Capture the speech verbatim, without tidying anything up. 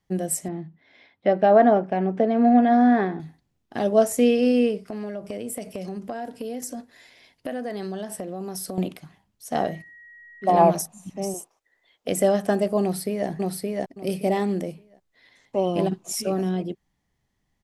Fundación. Yo acá, bueno, acá no tenemos una, algo así como lo que dices, que es un parque y eso, pero tenemos la selva amazónica, ¿sabes? El Claro, sí, Amazonas. Esa es bastante conocida, es grande, el sí, sí, Amazonas sí. allí.